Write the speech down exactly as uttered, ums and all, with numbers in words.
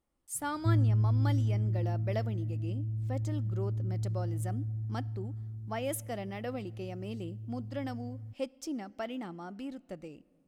ಸಾಮಾನ್ಯ ಮಮ್ಮಲಿಯನ್‌ಗಳ ಬೆಳವಣಿಗೆಗೆ foetal growth metabolism ಮತ್ತು ವಯಸ್ಕರ ನಡವಳಿಕೆಯ ಮೇಲೆ ಮುದ್ರಣವು ಹೆಚ್ಚಿನ ಪರಿಣಾಮ ಬೀರುತ್ತದೆ.